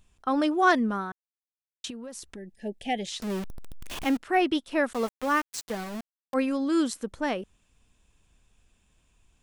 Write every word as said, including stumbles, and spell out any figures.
Only one, Ma," she whispered coquettishly. "And pray be careful of Blackstone, or you'll lose the place."